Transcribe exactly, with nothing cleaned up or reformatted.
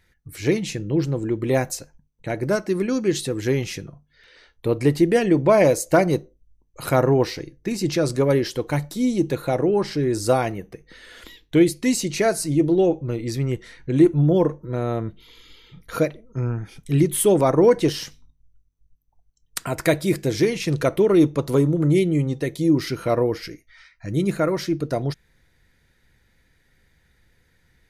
В женщин нужно влюбляться. Когда ты влюбишься в женщину, то для тебя любая станет хорошей. Ты сейчас говоришь, что какие-то хорошие заняты. То есть ты сейчас ебло, извини, ли, мор, э, ха, э, лицо воротишь от каких-то женщин, которые, по твоему мнению, не такие уж и хорошие. Они не хорошие, потому что